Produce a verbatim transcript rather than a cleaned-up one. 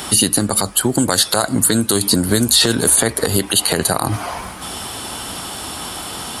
sich die Temperaturen bei starkem Wind durch den Wind-Chill-Effekt erheblich kälter an.